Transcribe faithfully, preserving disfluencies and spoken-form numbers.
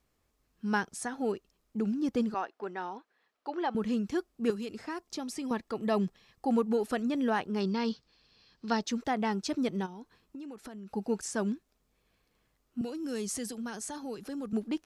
Mạng xã hội, đúng như tên gọi của nó, cũng là một hình thức biểu hiện khác trong sinh hoạt cộng đồng của một bộ phận nhân loại ngày nay, và chúng ta đang chấp nhận nó như một phần của cuộc sống. Mỗi người sử dụng mạng xã hội với một mục đích